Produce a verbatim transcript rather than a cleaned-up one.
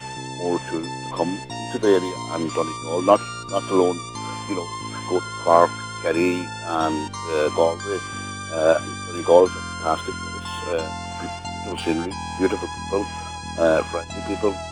more to come into the area and Donegal, not not alone, you know, go to Cork, Kerry and uh, Galway. Uh, Donegal is a fantastic place, uh, beautiful scenery, beautiful people, uh, friendly people.